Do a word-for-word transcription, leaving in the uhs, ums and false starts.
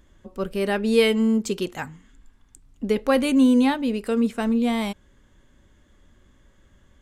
porque era bien chiquita. Después de niña viví con mi familia en